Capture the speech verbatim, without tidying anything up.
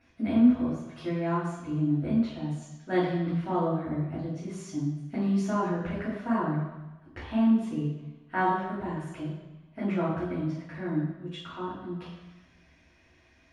An impulse of curiosity and of interest led him to follow her at a distance, and he saw her pick a flower, a pansy, out of her basket, and drop it into the current, which caught and